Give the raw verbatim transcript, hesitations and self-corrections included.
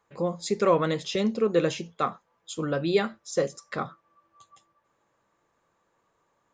L'albergo si trova nel centro della città, sulla via Ševs'ka.